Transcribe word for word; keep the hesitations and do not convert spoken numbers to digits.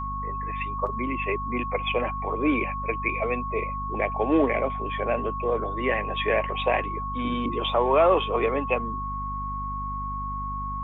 entre cinco mil y seis mil personas por día, prácticamente una comuna, ¿no?, funcionando todos los días en la ciudad de Rosario. Y los abogados obviamente han